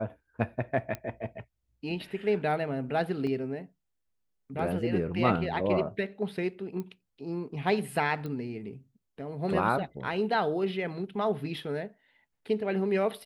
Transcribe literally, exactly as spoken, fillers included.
E a gente tem que lembrar, né, mano? Brasileiro, né? Brasileiro Brasileiro, tem aquele, mano, aquele ó, preconceito en- en- enraizado nele. Então, home office claro, pô. ainda hoje é muito mal visto, né? Quem trabalha em home office